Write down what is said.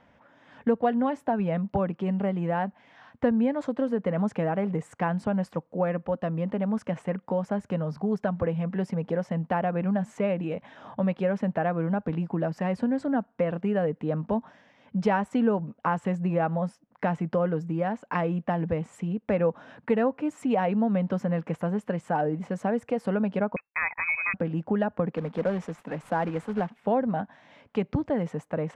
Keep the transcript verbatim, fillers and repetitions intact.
lo cual no está bien porque en realidad también nosotros le tenemos que dar el descanso a nuestro cuerpo, también tenemos que hacer cosas que nos gustan. Por ejemplo, si me quiero sentar a ver una serie o me quiero sentar a ver una película, o sea, eso no es una pérdida de tiempo. Ya si lo haces, digamos, casi todos los días, ahí tal vez sí, pero creo que si hay momentos en el que estás estresado y dices, ¿sabes qué? Solo me quiero acostar a ver una película porque me quiero desestresar y esa es la forma que tú te desestresas.